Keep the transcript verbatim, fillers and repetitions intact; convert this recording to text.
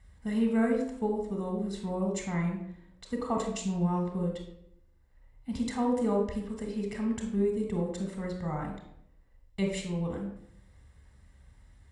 though he rode forth with all his royal train to the cottage in the wild wood. And he told the old people that he had come to woo their daughter for his bride, if she were willing.